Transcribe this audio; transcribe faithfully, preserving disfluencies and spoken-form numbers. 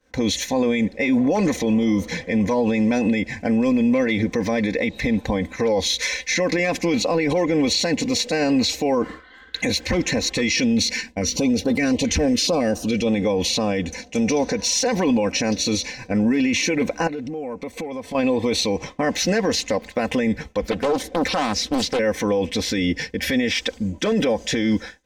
Post following a wonderful move involving Mountney and Ronan Murray, who provided a pinpoint cross. Shortly afterwards, Ollie Horgan was sent to the stands for his protestations as things began to turn sour for the Donegal side. Dundalk had several more chances and really should have added more before the final whistle. Harps never stopped battling, but the gulf in class was there for all to see. It finished Dundalk two,